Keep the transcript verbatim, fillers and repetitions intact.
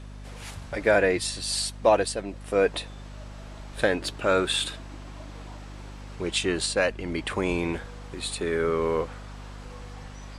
I got a bought a seven foot fence post, which is set in between these two